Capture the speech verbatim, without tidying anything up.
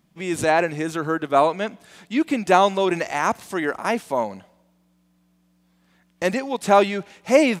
is at in his or her development, you can download an app for your iPhone. And it will tell you, hey,